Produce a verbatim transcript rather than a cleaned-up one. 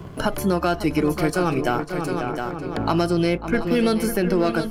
파트너가 되기로 결정합니다. 아마존의 풀필먼트 센터와 같은